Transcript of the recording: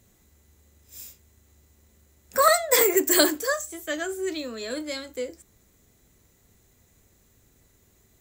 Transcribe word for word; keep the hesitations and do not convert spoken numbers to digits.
コンタクト落として探すよりもやめてやめて。